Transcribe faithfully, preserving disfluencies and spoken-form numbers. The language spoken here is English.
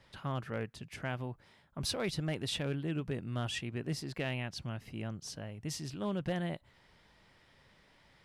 hard road to travel. I'm sorry to make the show a little bit mushy, but this is going out to my fiancée. This is Lorna Bennett